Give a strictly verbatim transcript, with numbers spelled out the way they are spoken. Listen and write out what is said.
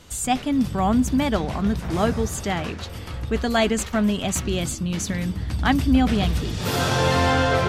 second bronze medal on the global stage. With the latest from the S B S newsroom, I'm Camille Bianchi.